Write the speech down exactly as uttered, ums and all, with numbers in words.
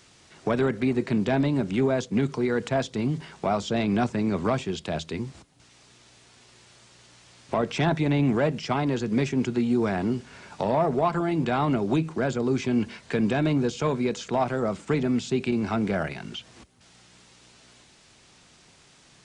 Whether it be the condemning of U S nuclear testing while saying nothing of Russia's testing, or championing Red China's admission to the U N, or watering down a weak resolution condemning the Soviet slaughter of freedom-seeking Hungarians.